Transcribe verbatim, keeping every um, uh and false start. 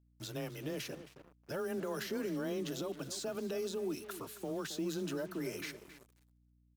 and ammunition. Their indoor shooting range is open seven days a week for Four Seasons Recreation.